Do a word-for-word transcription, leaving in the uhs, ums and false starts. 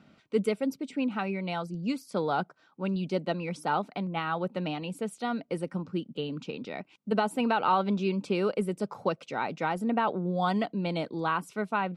The difference between how your nails used to look when you did them yourself and now with the Mani system is a complete game changer. The best thing about Olive and June too is it's a quick dry. Dries in about one minute, lasts for five